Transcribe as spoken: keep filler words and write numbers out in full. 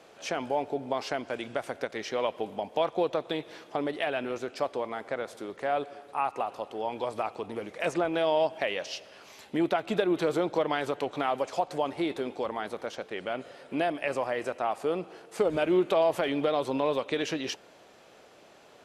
sem bankokban, sem pedig befektetési alapokban parkoltatni, hanem egy ellenőrzött csatornán keresztül kell átláthatóan gazdálkodni velük. Ez lenne a helyes. Miután kiderült, hogy az önkormányzatoknál, vagy hatvanhét önkormányzat esetében nem ez a helyzet áll fönn, fölmerült a fejünkben azonnal az a kérdés, hogy is